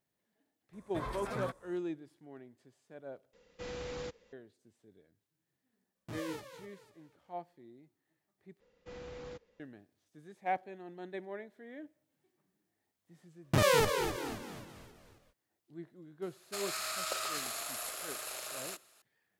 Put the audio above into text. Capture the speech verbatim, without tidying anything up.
People woke up early this morning to set up chairs to sit in. There's juice and coffee. People instruments. Does this happen on Monday morning for you? This is a day. We, we go so accustomed to church, right?